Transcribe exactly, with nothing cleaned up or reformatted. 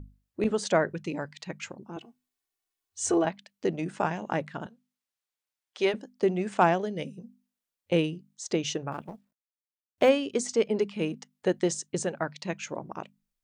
We will start with the architectural model. Select the New File icon. Give the new file a name, A Station Model. A is to indicate that this is an architectural model.